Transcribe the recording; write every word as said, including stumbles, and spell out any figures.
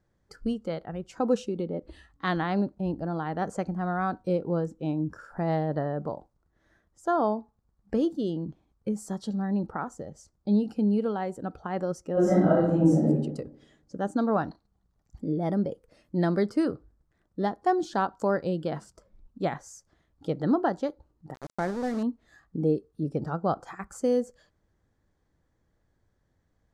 tweaked it and I troubleshooted it. And I ain't gonna lie, that second time around, it was incredible. So baking is such a learning process, and you can utilize and apply those skills and other things in the future too. So that's number one, let them bake. Number two, let them shop for a gift. Yes, give them a budget. That's part of learning. They, you can talk about taxes.